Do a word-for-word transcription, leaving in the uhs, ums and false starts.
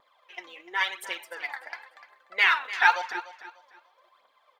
in the United States of America. Now, travel through...